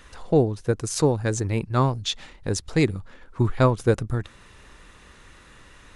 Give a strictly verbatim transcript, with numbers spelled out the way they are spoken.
hold that the soul has innate knowledge, as Plato, who held that the part